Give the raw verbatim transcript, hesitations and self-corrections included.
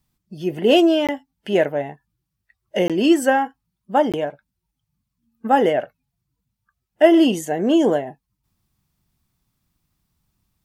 Явление первое. Элиза, Валер. Валер. Элиза, милая,